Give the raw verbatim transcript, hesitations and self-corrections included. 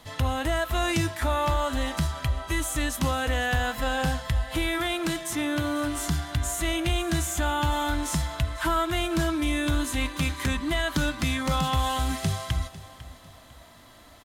Whatever you call it, this is whatever. Hearing the tunes, singing the songs, humming the music, it could never be wrong.